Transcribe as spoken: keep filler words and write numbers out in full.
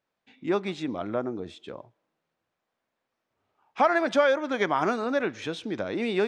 여기지 말라는 것이죠. 하나님은 저와 여러분들에게 많은 은혜를 주셨습니다. 이미